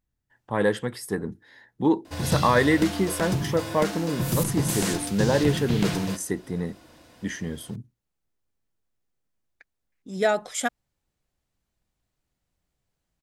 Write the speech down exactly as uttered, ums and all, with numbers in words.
paylaşmak istedim. Bu mesela ailedeki sen kuşak farkını nasıl hissediyorsun? Neler yaşadığında bunu hissettiğini düşünüyorsun? Ya kuşak